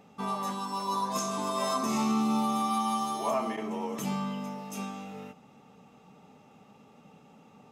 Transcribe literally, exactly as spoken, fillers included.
Why me, Lord?